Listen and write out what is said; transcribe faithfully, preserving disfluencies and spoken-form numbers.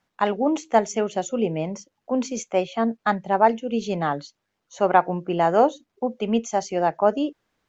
Alguns dels seus assoliments consisteixen en treballs originals sobre compiladors, optimització de codi.